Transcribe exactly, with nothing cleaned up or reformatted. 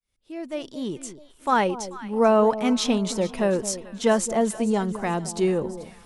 Here they eat, fight, grow, and change their coats, just as the young crabs do.